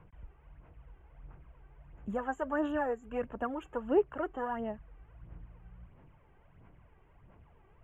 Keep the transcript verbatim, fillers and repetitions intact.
Я вас обожаю, Сбер, потому что вы крутая.